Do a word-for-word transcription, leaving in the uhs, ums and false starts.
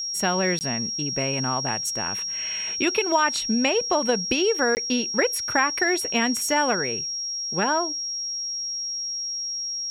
sellers and eBay and all that stuff. You can watch Maple the beaver eat Ritz crackers and celery. Well,